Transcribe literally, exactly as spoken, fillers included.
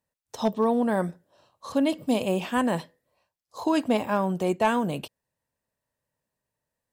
Tá brónarm, chunig mé é Hannah, chuig mé ann dé downig.